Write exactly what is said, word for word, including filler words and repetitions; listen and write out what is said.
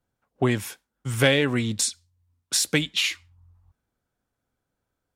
with varied speech